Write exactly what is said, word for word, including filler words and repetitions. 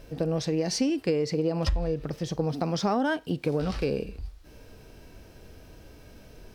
Entonces no sería así, que seguiríamos con el proceso como estamos ahora y que bueno, que